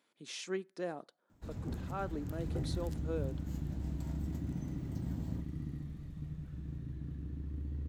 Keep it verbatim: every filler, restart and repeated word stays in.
He shrieked out, but could hardly make himself heard.